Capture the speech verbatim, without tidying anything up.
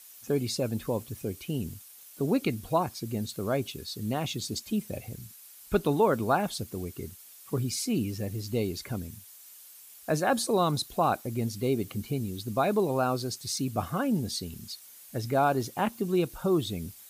thirty-seven, twelve to thirteen. The wicked plots against the righteous and gnashes his teeth at him. But the Lord laughs at the wicked, for he sees that his day is coming. As Absalom's plot against David continues, the Bible allows us to see behind the scenes as God is actively opposing